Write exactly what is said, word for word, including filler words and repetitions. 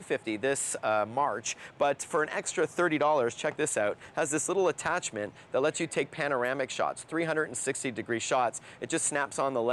fifty this uh, March, but for an extra thirty dollars, check this out, has this little attachment that lets you take panoramic shots, three hundred sixty degree shots. It just snaps on the lens.